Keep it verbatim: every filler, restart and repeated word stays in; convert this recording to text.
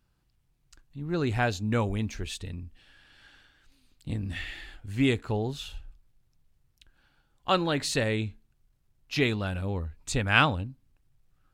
He really has no interest in, in vehicles. Unlike, say, Jay Leno or Tim Allen,